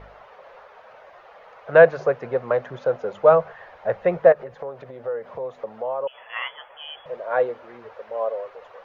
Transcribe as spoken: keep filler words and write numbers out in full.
And I'd just like to give my two cents as well. I think that it's going to be very close to model, and I agree with the model on this one.